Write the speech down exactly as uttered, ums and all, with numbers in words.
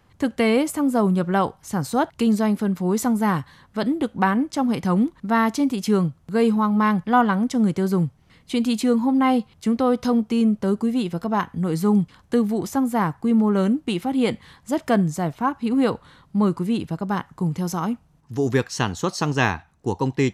Thực tế, xăng dầu nhập lậu, sản xuất, kinh doanh phân phối xăng giả vẫn được bán trong hệ thống và trên thị trường, gây hoang mang, lo lắng cho người tiêu dùng. Chuyện thị trường hôm nay, chúng tôi thông tin tới quý vị và các bạn nội dung từ vụ xăng giả quy mô lớn bị phát hiện rất cần giải pháp hữu hiệu. Mời quý vị và các bạn cùng theo dõi. Vụ việc sản xuất xăng giả của công ty